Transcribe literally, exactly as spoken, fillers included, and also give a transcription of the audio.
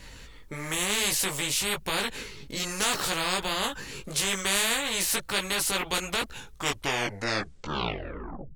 मैं इस विषय पर इन्ना खराब हाँ जे मैं इस कन्नै सरबंधत कताबां